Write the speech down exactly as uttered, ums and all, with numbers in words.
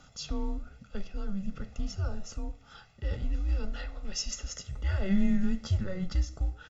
So I cannot really practice lah. So yeah, in a way, one time what my sister sleep, then I really legit like just go